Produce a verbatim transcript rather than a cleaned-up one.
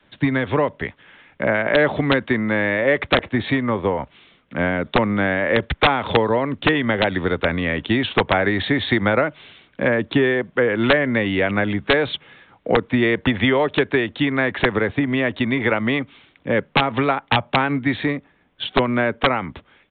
στην Ευρώπη. Έχουμε την έκτακτη σύνοδο των επτά χωρών και η Μεγάλη Βρετανία εκεί στο Παρίσι σήμερα και λένε οι αναλυτές ότι επιδιώκεται εκεί να εξευρεθεί μια κοινή γραμμή, παύλα απάντηση στον Τραμπ.